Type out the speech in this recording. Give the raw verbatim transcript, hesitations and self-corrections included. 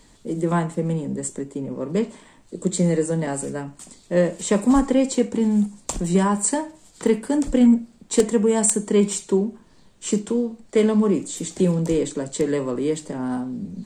E Divine Feminin, despre tine vorbești, cu cine rezonează, da. Și acum trece prin viață, trecând prin ce trebuia să treci tu și tu te-ai lămurit și știi unde ești, la ce level ești a